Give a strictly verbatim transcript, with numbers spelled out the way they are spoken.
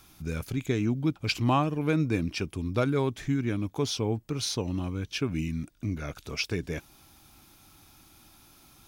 Dhe Afrika e Jugut është marrë vendim që të ndalohet hyrja në Kosovë personave që vinë nga këto shtete.